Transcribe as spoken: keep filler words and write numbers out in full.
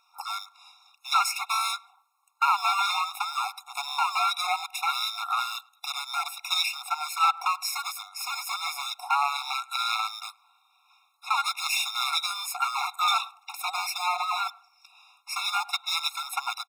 Yesterday,